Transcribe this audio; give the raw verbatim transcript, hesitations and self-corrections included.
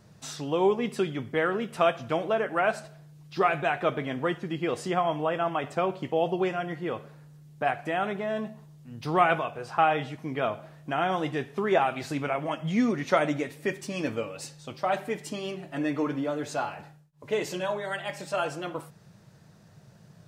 Slowly till you barely touch. Don't let it rest. Drive back up again, right through the heel. See how I'm light on my toe? Keep all the weight on your heel. Back down again. Drive up as high as you can go. Now I only did three obviously, but I want you to try to get fifteen of those. So try fifteen and then go to the other side. Okay, so now we are on exercise number four.